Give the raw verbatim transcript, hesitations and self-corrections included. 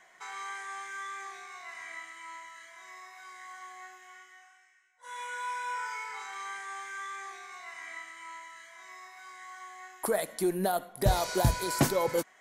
Crack you knocked up like it's double.